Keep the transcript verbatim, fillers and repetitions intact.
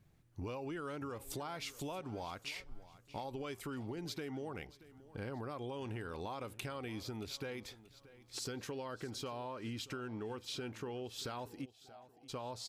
Well, we are under a flash flood watch all the way through Wednesday morning. And we're not alone here. A lot of counties in the state, central Arkansas, eastern, north central, southeast Arkansas,